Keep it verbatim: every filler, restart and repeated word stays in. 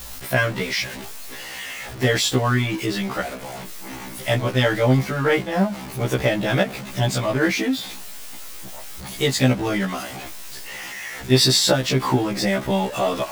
foundation. Their story is incredible. And what they are going through right now with the pandemic and some other issues, it's going to blow your mind. This is such a cool example of